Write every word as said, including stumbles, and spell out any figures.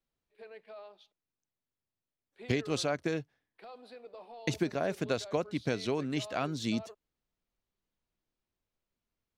Petrus sagte, ich begreife, dass Gott die Person nicht ansieht,